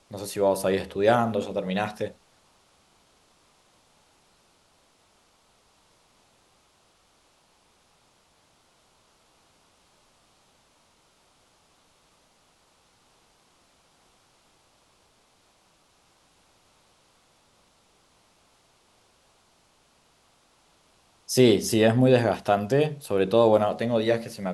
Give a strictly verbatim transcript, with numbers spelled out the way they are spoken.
No sé si vos seguís estudiando, ya terminaste. Sí, sí, es muy desgastante. Sobre todo, bueno, tengo días que se me